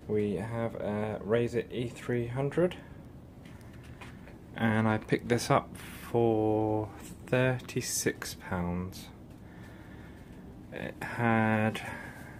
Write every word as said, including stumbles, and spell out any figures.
We have a Razer E three hundred, and I picked this up for thirty-six pounds. It had